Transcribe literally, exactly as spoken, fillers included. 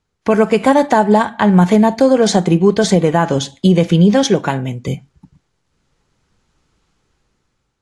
por lo que cada tabla almacena todos los atributos heredados y definidos localmente.